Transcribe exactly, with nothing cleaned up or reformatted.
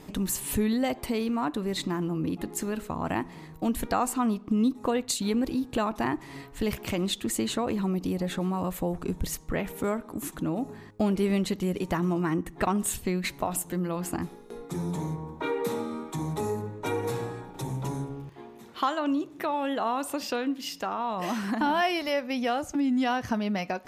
ums Füllen-Thema, du wirst noch mehr dazu erfahren. Und für das habe ich Nicole Schiemer eingeladen. Vielleicht kennst du sie schon, ich habe mit ihr schon mal eine Folge über das Breathwork aufgenommen. Und ich wünsche dir in diesem Moment ganz viel Spass beim Hören. Hallo Nicole, oh, so schön bist du da. Hi liebe Jasmin, ja, ich habe mich mega